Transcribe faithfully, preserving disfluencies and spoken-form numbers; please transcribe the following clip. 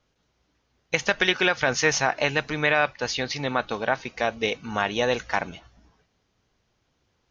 Esta película francesa es la primera adaptación cinematográfica de "María del Carmen".